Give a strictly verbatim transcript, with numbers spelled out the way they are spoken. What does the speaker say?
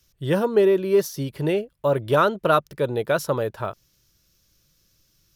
यह मेरे लिए सीखने, और ज्ञान प्राप्त करने का समय था